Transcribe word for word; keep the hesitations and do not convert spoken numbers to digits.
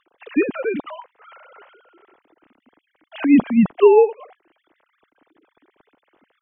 次々と